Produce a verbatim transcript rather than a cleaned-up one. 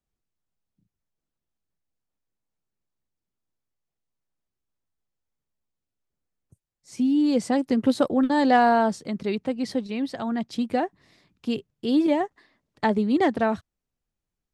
Sí, exacto. Incluso una de las entrevistas que hizo James a una chica que ella, adivina, trabajaba